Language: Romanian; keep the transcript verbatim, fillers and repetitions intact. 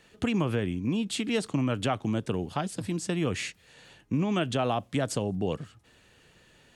primăverii. Nici Iliescu nu mergea cu metrou. Hai să fim serioși. Nu mergea la Piața Obor.